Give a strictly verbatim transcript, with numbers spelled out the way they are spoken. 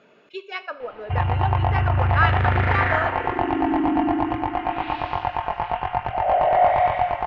พี่แจ้งตำรวจเลยแบบนี้เรื่องนี้แจ้งตำรวจได้นะคะพี่แจ้งเลย